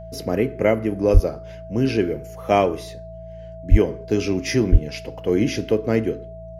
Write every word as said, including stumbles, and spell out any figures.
смотреть правде в глаза. Мы живем в хаосе. Бьон, ты же учил меня, что кто ищет, тот найдет.